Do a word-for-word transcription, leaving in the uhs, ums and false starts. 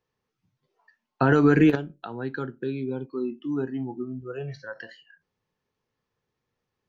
Aro berrian hamaika aurpegi beharko ditu herri mugimenduaren estrategiak.